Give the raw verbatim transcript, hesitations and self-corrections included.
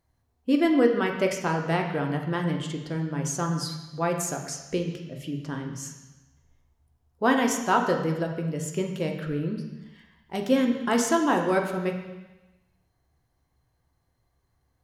Even with my textile background, I've managed to turn my son's white socks pink a few times. When I started developing the skincare creams, again, I saw my work from a